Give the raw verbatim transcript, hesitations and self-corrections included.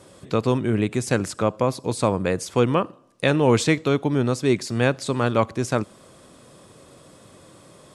om ulike selskapers og samarbeidsformer, en oversikt over kommunens virksomhet som er lagt i selskapet,